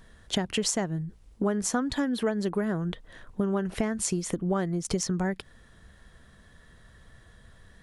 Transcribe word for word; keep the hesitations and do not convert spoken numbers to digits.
Chapter seven. One sometimes runs aground when one fancies that one is disembarking.